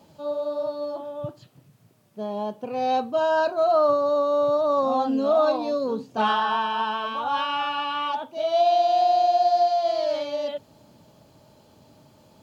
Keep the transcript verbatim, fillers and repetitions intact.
Та треба роною вставати.